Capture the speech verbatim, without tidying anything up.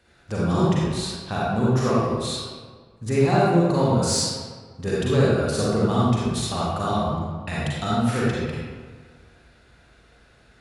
The mountains have no troubles. They have no commerce. The dwellers of the mountains are calm and unfretted.